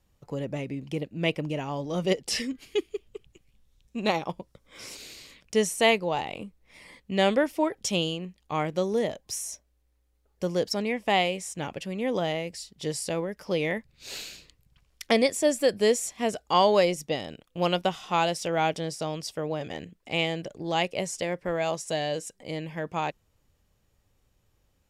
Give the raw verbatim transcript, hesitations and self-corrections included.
with it, baby. Get it, make them get all of it. Now, to segue, number fourteen are the lips. The lips on your face, not between your legs, just so we're clear. And it says that this has always been one of the hottest erogenous zones for women. And like Esther Perel says in her podcast,